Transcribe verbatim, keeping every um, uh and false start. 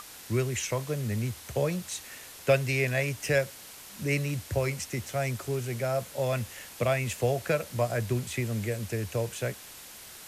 really struggling. They need points. Dundee United, they need points to try and close the gap on Brian's Falkirk, but I don't see them getting to the top six.